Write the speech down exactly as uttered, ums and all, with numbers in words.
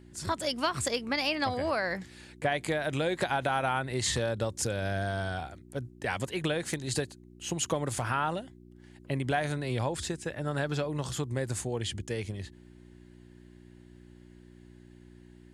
Schat, ik wacht. Ik ben een en al okay. hoor. Kijk, uh, het leuke daaraan is uh, dat... Uh, het, ja, wat ik leuk vind is dat soms komen er verhalen... en die blijven dan in je hoofd zitten... en dan hebben ze ook nog een soort metaforische betekenis.